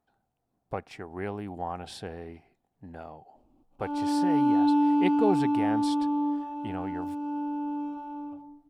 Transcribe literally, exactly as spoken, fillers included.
but you really want to say no. But you say yes. It goes against, you know, your